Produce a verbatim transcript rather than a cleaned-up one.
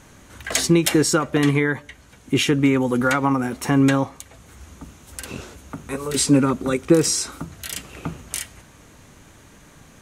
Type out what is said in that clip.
sneak this up in here. You should be able to grab onto that ten mil and loosen it up like this.